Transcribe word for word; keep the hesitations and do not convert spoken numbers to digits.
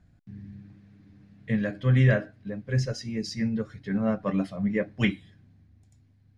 En la actualidad, la empresa sigue siendo gestionada por la familia Puig.